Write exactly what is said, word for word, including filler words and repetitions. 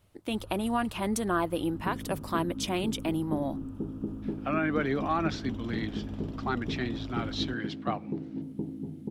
think anyone can deny the impact of climate change anymore. I don't know anybody who honestly believes climate change is not a serious problem.